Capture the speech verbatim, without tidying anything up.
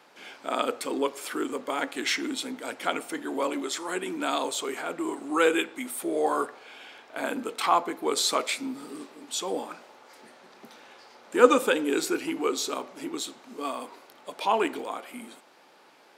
uh, to look through the back issues, and I kind of figured, well, he was writing now, so he had to have read it before, and the topic was such and so on. The other thing is that he was uh, he was uh, a polyglot. He